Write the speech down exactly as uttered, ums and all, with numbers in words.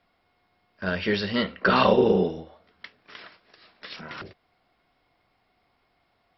Uh, here's a hint. Go!